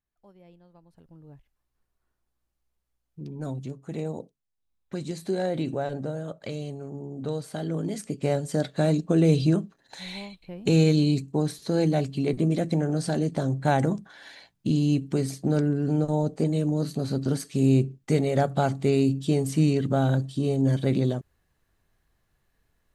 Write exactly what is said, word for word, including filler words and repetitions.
¿O de ahí nos vamos a algún lugar? No, yo creo, pues yo estoy averiguando en un- dos salones que quedan cerca del colegio Oh, ok. el costo del alquiler y mira que no nos sale tan caro y pues no, no tenemos nosotros que tener aparte quien sirva, quien arregle la